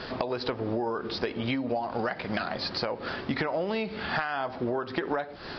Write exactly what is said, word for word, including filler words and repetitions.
a list of words that you want recognized. So you can only have words get recognized